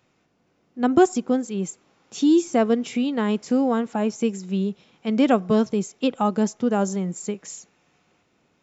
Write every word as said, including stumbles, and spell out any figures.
number sequence is T seven three nine two one five six V and date of birth is eight August two thousand and six